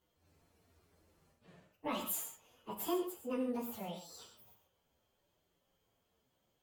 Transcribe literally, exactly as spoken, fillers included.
Right, attempt number three.